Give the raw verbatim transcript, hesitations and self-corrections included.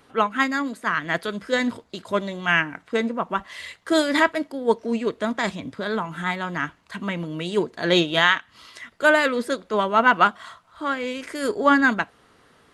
ร้องไห้น่าสงสารนะจนเพื่อนอีกคนหนึ่งมาเพื่อนก็บอกว่าคือถ้าเป็นกูอะกูหยุดตั้งแต่เห็นเพื่อนร้องไห้แล้วนะทำไมมึงไม่หยุดอะไรอย่างเงี้ยก็เลยรู้สึกตัวว่าแบบว่าเฮ้ยคืออ้วนอ่ะแบบ